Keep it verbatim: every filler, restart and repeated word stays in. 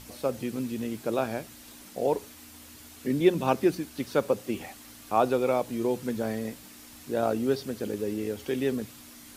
साथ जीवन जीने की कला है और इंडियन भारतीय चिकित्सा पद्धति है। आज अगर आप यूरोप में जाएं या यूएस में चले जाइए, ऑस्ट्रेलिया में